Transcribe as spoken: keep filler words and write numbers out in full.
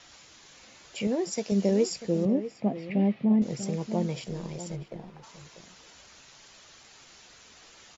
Jurong Secondary School, Sports Drive one of Singapore National Eye Centre.